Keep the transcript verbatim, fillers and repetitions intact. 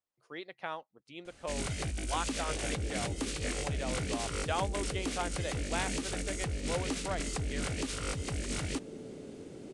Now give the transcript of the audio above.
create an account, redeem the code, LOCKEDONNHL, twenty dollars off. Download Game Time today. Last minute tickets, lowest price, guaranteed.